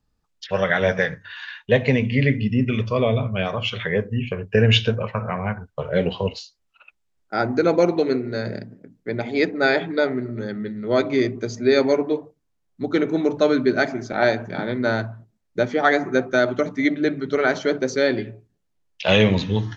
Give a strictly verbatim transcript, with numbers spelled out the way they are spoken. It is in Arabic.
تتفرج عليها تاني. لكن الجيل الجديد اللي طالع لا، ما يعرفش الحاجات دي، فبالتالي مش هتبقى فارقه معاه، مش فارقه له خالص. عندنا برضو من في ناحيتنا احنا من من وجه التسلية برضو، ممكن يكون مرتبط بالأكل ساعات يعني. إن ده في حاجة، ده أنت بتروح تجيب لب، بتروح على شوية تسالي. ايوه مظبوط.